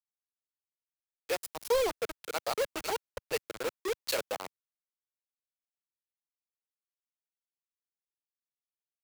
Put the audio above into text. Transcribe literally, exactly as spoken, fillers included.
いや、そうなんだ。なんかあの人なんで言っちゃうじゃん。